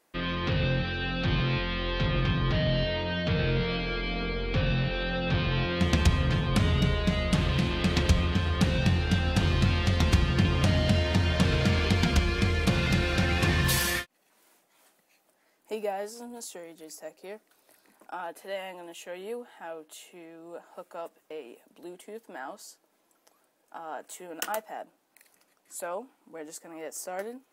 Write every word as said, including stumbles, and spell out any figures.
Hey guys, this is Mister A J's Tech here. Uh, today I'm going to show you how to hook up a Bluetooth mouse uh, to an iPad. So, we're just going to get started.